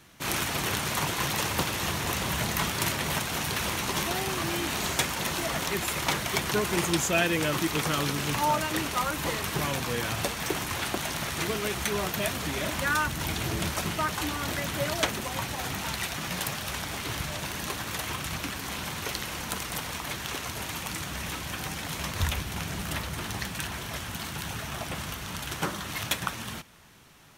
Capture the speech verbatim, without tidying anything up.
It's, it's broken some siding on people's houses. And oh, that means ours did. Probably, yeah. You went right through our canopy, yeah? Yeah. Fuck mom, they fail it.